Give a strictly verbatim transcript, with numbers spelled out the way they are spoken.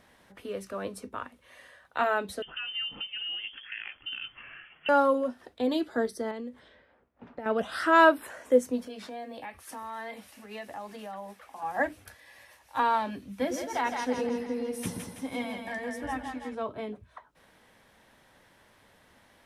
P is going to buy. Um, so, so in a person that would have this mutation, the exon three of L D L R, um, this, this would actually increase, in, or this would actually result in